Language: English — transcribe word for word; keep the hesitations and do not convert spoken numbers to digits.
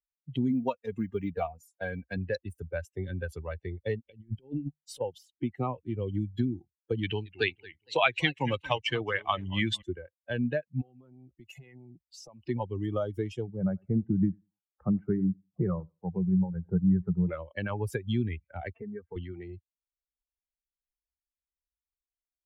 doing what everybody does, and, and that is the best thing, and that's the right thing. And, and you don't sort of speak out, you know, you do, but you don't think. So I came from a culture where I'm used to that. And that moment became something of a realization when I came to this country, you know, probably more than thirty years ago now. And I was at uni. I came here for uni.